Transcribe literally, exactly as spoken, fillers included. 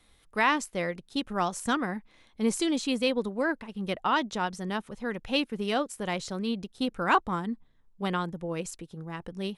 grass there to keep her all summer, and as soon as she is able to work, I can get odd jobs enough with her to pay for the oats that I shall need to keep her up on," went on the boy, speaking rapidly.